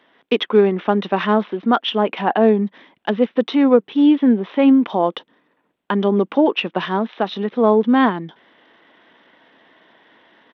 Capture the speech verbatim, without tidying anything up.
It grew in front of a house as much like her own as if the two were peas in the same pod, and on the porch of the house sat a little old man.